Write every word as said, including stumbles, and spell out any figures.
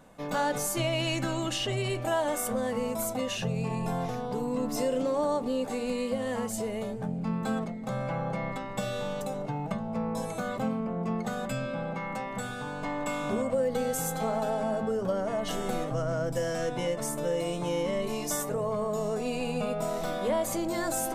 От всей души прославить спеши дуб, зерновник и ясень. Дуба листва была жива до бегства и не из строи, ясень